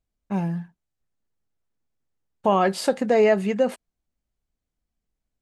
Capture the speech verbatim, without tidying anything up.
É. Pode, só que daí a vida